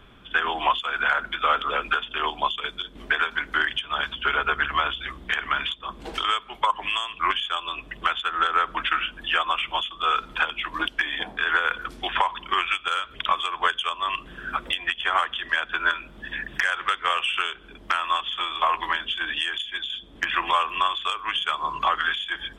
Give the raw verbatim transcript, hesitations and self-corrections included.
desteği olmasaydı, Hərbi dairələrin desteği olmasaydı, belə bir böyük cinayəti törədə bilməzdi Ermənistan. Və bu baxımdan Rusiyanın məsələlərə bu cür yanaşması da təəccüblü deyil. Elə bu fakt özü də Azərbaycanın indiki hakimiyyətinin Qərbə qarşı mənasız, argumentsiz, yersiz hücumlarındansa Rusiyanın agresiv